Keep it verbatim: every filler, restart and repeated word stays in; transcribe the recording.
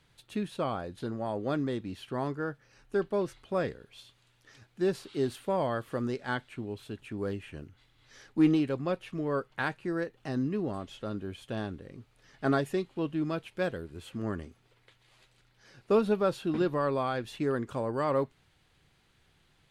two sides, and while one may be stronger, they're both players. This is far from the actual situation. We need a much more accurate and nuanced understanding, and I think we'll do much better this morning. Those of us who live our lives here in Colorado